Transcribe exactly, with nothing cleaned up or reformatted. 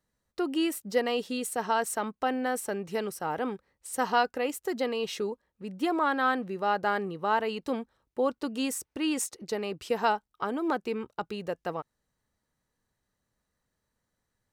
Portuguese जनैः सह सम्पन्न सन्ध्यनुसारं, सः क्रैस्तजनेषु विद्यमानान् विवादान् निवारयितुं पोर्तुगीस् प्रीस्ट् जनेभ्यः अनुमतिम् अपि दत्तवान्।